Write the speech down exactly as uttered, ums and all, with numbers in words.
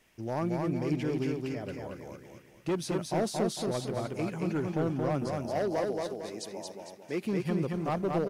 belonging in Major League category. Gibson also slugged about eight hundred home runs at all levels of baseball, making him the probable